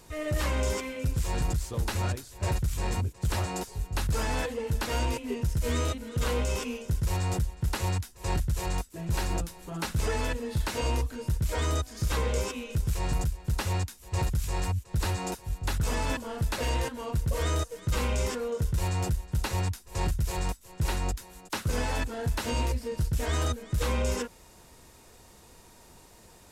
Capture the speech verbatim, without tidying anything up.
Hey. So nice, jam it twice. Friday night is getting late. Lace up my British focus, got to sleep. Call my fam up, what's the deal? Grab my keys, it's time to feel.